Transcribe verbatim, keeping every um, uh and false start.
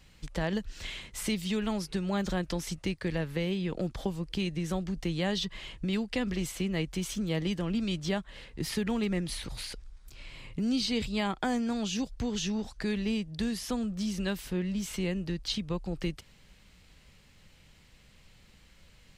Ces violences de moindre intensité que la veille ont provoqué des embouteillages, mais aucun blessé n'a été signalé dans l'immédiat, selon les mêmes sources. Nigérien, un an jour pour jour que les deux cent dix-neuf lycéennes de Chibok ont été